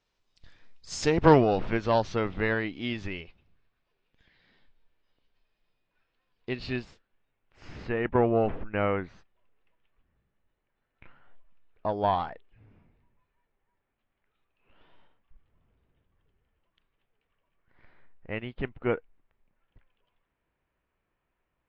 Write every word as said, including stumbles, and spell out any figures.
Saberwolf is also very easy. It's just Saberwolf knows a lot. And he can put